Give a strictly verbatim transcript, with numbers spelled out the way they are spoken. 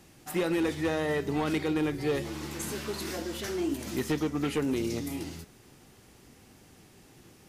आने लग जाए, धुआं निकलने लग जाए, इससे कुछ प्रदूषण नहीं है। इससे कोई प्रदूषण नहीं है। नहीं।